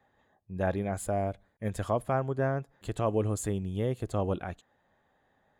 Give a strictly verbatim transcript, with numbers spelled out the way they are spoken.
در این اثر انتخاب فرمودند کتاب الحسینیه کتاب الاکمل.